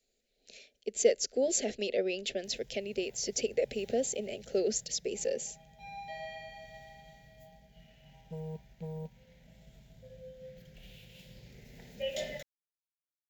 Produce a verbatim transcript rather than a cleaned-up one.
It said schools have made arrangements for candidates to take their papers in enclosed spaces.